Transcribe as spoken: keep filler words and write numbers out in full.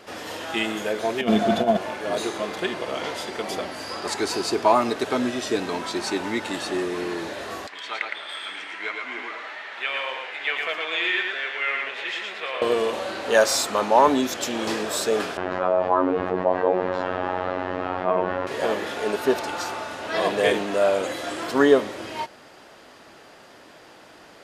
Et il a grandi en écoutant la radio country, voilà, c'est comme ça. Parce que ses parents n'étaient pas musiciens, donc c'est lui qui s'est... C'est ça, la musique qui lui a plu. In your family, they were musicians or... Yes, my mom used to sing uh, harmony for Buck Owens um, yeah, in the fifties. And okay. then uh, three of